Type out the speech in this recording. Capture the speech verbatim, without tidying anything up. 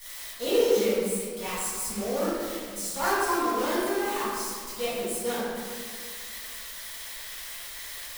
Engines gasps more and starts on the run for the house to get his gun.